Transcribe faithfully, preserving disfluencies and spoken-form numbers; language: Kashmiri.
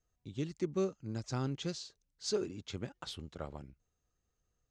ییٚلہ تہ بہٕ نژان چھس سٲری چھ مےٚ اسن تراوان۔